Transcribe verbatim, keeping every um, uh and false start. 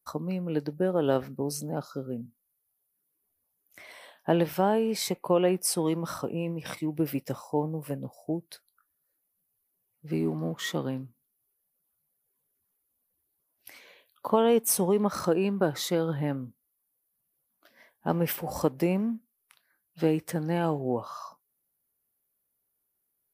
חכמים לדבר עליו באוזני אחרים. הלוואי שכל היצורים החיים יחיו בביטחון ובנוחות ויהיו מאושרים. כל היצורים החיים באשר הם, המפוחדים ואיתני הרוח.